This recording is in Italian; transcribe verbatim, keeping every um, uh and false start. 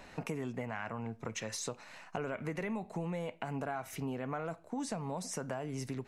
anche del denaro nel processo. Allora, vedremo come andrà a finire, ma l'accusa mossa dagli sviluppatori